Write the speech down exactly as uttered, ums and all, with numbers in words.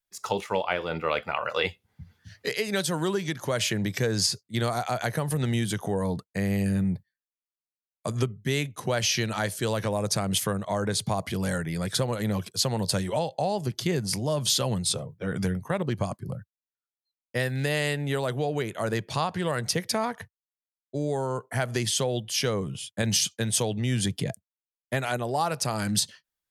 cultural island, or like not really? It, you know, it's a really good question because, you know, I, I come from the music world, and the big question I feel like a lot of times for an artist's popularity, like someone, you know, someone will tell you, all, all the kids love so-and-so. They're, they're incredibly popular. And then you're like, well, wait, are they popular on TikTok, or have they sold shows and, and sold music yet? And, and a lot of times